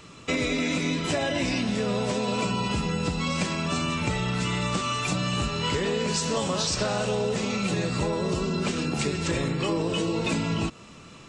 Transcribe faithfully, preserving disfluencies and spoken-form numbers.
Cariño, que es lo más caro y mejor que tengo.